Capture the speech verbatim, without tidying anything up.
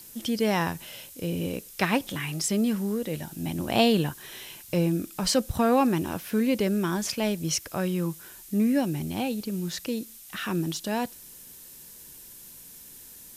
de der øh, guidelines inde i hovedet, eller manualer, øhm, og så prøver man at følge dem meget slavisk, og jo nyere man er i det, måske har man større